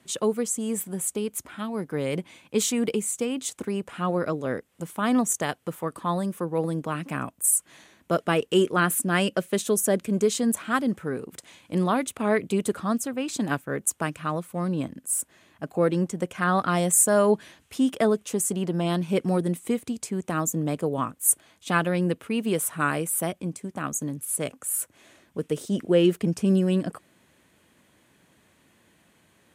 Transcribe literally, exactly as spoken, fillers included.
which oversees the state's power grid, issued a Stage three power alert, the final step before calling for rolling blackouts. But by eight last night, officials said conditions had improved, in large part due to conservation efforts by Californians. According to the Cal I S O, peak electricity demand hit more than fifty-two thousand megawatts, shattering the previous high set in two thousand six. With the heat wave continuing across